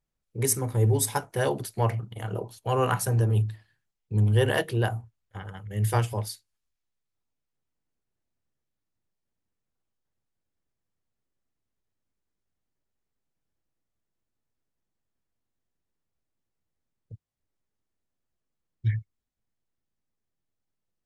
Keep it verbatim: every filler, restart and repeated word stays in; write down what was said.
جسمك هيبوظ حتى لو بتتمرن. يعني لو بتتمرن احسن تمرين من غير اكل، لا، آه، ما ينفعش خالص.